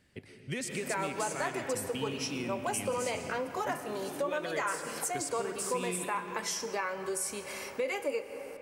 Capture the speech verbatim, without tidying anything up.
Scout, guardate questo cuoricino, questo non è ancora finito, ma mi dà il sentore di come sta asciugandosi. Vedete che